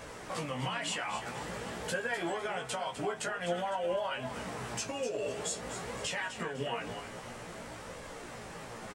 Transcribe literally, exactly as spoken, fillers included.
Welcome to my shop. Today we're going to talk Wood Turning one oh one, Tools, Chapter one.